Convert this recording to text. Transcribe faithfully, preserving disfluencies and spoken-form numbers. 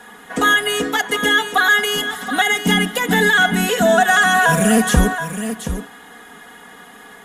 पानीपत का पानी मेरे करके गुलाबी हो रहा।